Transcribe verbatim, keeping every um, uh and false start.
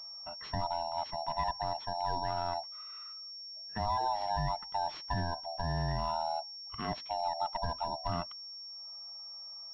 A truly awesome development in your world. Here's like the step, uh, asking you to go back.